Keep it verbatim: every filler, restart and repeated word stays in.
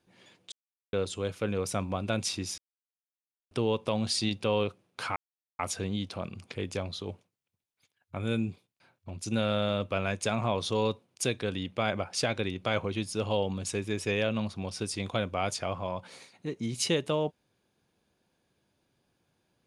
的所谓分流上班，但其实多东西都卡卡成一团，可以这样说。反正总之呢，本来讲好说这个礼拜吧，下个礼拜回去之后，我们谁谁谁要弄什么事情，快点把它瞧好，一切都